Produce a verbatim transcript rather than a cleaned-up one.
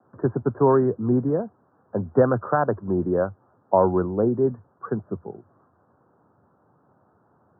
Participatory media and democratic media are related principles.